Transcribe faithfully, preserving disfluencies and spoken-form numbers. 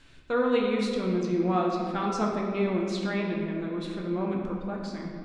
Thoroughly used to him as he was, he found something new and strained in him that was for the moment perplexing.